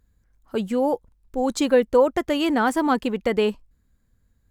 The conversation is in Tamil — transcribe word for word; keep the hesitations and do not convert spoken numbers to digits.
ஐயோ, பூச்சிகள் தோட்டத்தையே நாசமாக்கிவிட்டதே